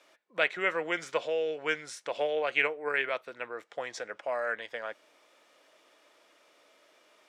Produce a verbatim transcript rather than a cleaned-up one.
like whoever wins the hole wins the hole. Like you don't worry about the number of points under par or anything like.